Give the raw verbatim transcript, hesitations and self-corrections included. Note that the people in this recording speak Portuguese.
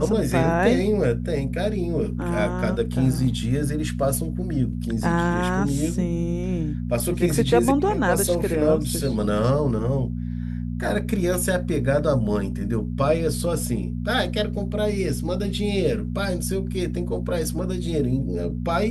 Não, mas ele tem, é, tem carinho. Ah, a cada quinze tá. dias eles passam comigo. quinze ah, dias comigo. Sim. Passou quinze que você dias tinha abandonado as crianças. Final de semana. Não, não. Cara, criança é apegado à mãe, entendeu? Pai é só assim. Pai, quero comprar isso, manda dinheiro. Pai, não sei o quê, tem que comprar isso, manda dinheiro. O pai